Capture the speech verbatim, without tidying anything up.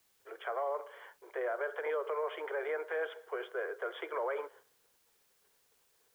luchador, de haber tenido todos los ingredientes pues de, del siglo veinte.